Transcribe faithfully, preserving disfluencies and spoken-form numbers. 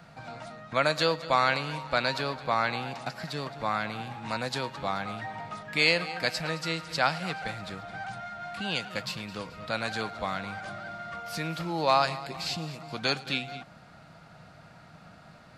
वण जो पाणी, पन जो पाणी, अख जो पाणी, मन जो पाणी, केर कछण जे चाहे पंहिंजो, कीअं कछींदो तन जो पाणी। सिंधु आ हिकु शींहुं कुदरती,